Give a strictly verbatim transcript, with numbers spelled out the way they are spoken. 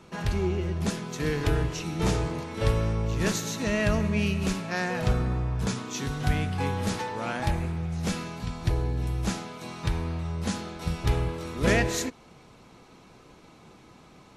Did to hurt you? Just tell me how to make it right. Let's